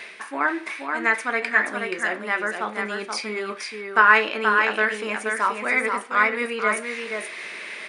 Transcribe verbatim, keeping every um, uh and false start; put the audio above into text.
Form, form, and that's what I currently what use. I I've never use. felt I've the never need felt to, to buy any buy other any fancy other software fancy because software iMovie does